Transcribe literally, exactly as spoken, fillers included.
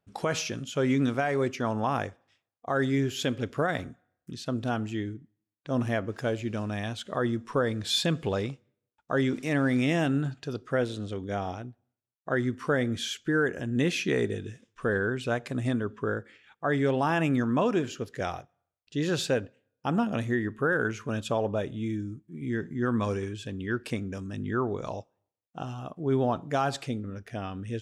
question so you can evaluate your own life. Are you simply praying? Sometimes you don't have because you don't ask. Are you praying simply? Are you entering in to the presence of God? Are you praying Spirit-initiated prayers? That can hinder prayer. Are you aligning your motives with God? Jesus said, I'm not going to hear your prayers when it's all about you, your your motives and your kingdom and your will. Uh, we want God's kingdom to come, His